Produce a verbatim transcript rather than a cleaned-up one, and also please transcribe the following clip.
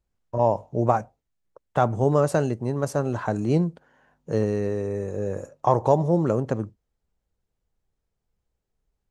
اه وبعد. طب هما مثلا الاتنين مثلا اللي حالين، آه، ارقامهم لو انت بت...